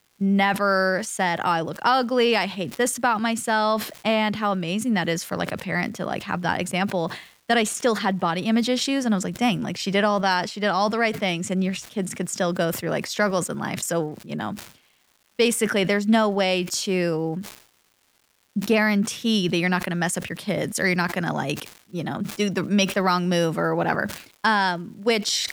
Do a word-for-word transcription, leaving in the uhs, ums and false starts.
never said, oh, I look ugly, I hate this about myself, and how amazing that is for like a parent to like have that example that I still had body image issues. And I was like, dang, like she did all that. She did all the right things, and your kids could still go through like struggles in life. So, you know, basically there's no way to guarantee that you're not going to mess up your kids, or you're not going to like, you know, do the, make the wrong move or whatever. Um, which